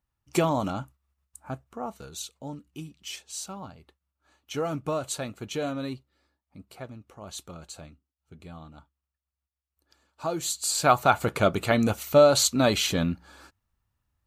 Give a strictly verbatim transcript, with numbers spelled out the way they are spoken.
Ghana had brothers on each side. Jerome Boateng for Germany and Kevin Pryce-Boateng for Ghana. Host South Africa became the first nation